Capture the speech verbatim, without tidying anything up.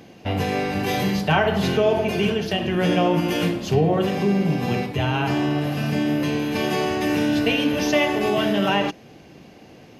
Started the Scorpion Dealer Centre and no swore that boom would die. Stage was set on the lights.